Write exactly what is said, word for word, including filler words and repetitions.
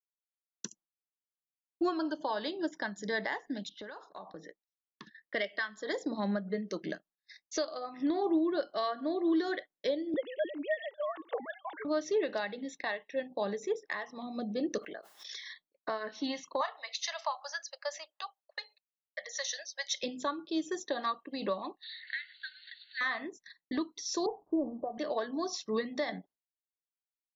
Who among the following was considered as mixture of opposites? Correct answer is Muhammad bin Tughlaq. So uh, no ruler, uh, no ruler in controversy regarding his character and policies as Muhammad bin Tughlaq. Uh, he is called mixture of opposites because he took quick decisions which in some cases turn out to be wrong, and some plans looked so thin that they almost ruined them.